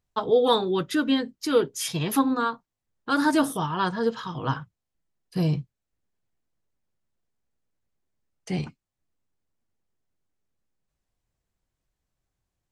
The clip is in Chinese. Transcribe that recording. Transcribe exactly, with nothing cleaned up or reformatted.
啊，我往我这边就前方呢，然后它就滑了，它就跑了。对对，